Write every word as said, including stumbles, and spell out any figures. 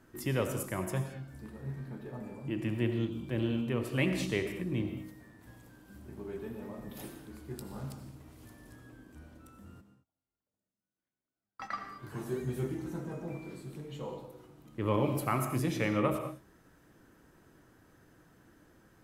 Zieht aus das Ganze. Ja, den, den, den, der was längs steht, den nimm. Ich probiere den ja mal. Das geht normal. Wieso gibt es dann keine Punkte? Das finde ich schade. Ja, warum? zwanzig ist ja schön, oder?